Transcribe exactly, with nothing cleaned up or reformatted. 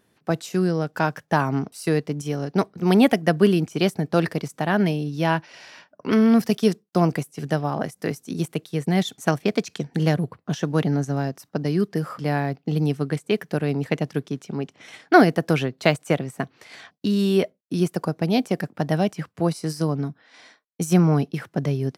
почуяла, как там все это делают. Ну, мне тогда были интересны только рестораны, и я ну, в такие тонкости вдавалась. То есть есть такие, знаешь, салфеточки для рук, ашибори называются, подают их для ленивых гостей, которые не хотят руки идти мыть. Ну, это тоже часть сервиса. И есть такое понятие, как подавать их по сезону. Зимой их подают